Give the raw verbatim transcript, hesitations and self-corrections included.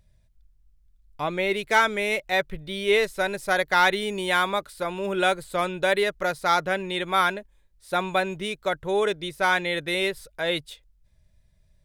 अमेरिकामे एफ.डी.ए. सन सरकारी नियामक समूह लग सौन्दर्य प्रसाधन निर्माण सम्बन्धी कठोर दिशानिर्देश अछि।